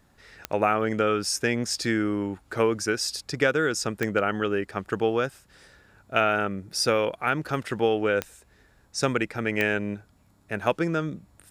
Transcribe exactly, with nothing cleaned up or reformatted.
Allowing those things to coexist together is something that I'm really comfortable with. Um, so I'm comfortable with somebody coming in and helping them